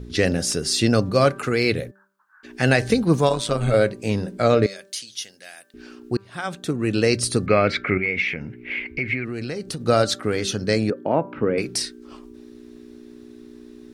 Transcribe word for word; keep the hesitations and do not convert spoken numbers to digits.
Genesis. You know, God created. And I think we've also heard in earlier teaching that we have to relate to God's creation. If you relate to God's creation, then you operate